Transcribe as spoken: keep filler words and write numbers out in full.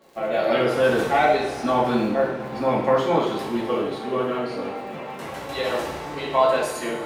Yeah, like I said, it's, it's nothing, it's nothing personal. It's just we thought it was cool, I guess. So. Yeah, we apologize too.